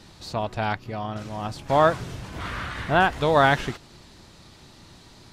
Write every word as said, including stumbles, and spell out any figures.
Saw Tachyon in the last part. And that door actually